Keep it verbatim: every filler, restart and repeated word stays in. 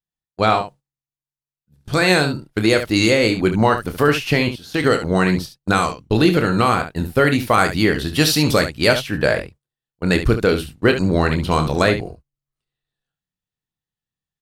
Well, the plan for the F D A would mark the first change to cigarette warnings. Now, believe it or not, in thirty-five years, it just seems like yesterday when they put those written warnings on the label.